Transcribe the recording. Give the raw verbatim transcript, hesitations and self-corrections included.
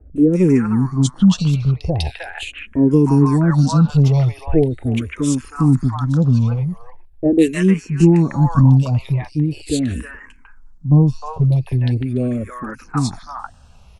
The other end was simply detached, although there was an entry-like port on the south front of the living room, and an east door opening at the east end, both connecting with the yard to the front.